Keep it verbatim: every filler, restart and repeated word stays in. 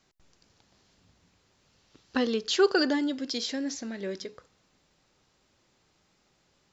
полечу когда нибудь еще на самолетик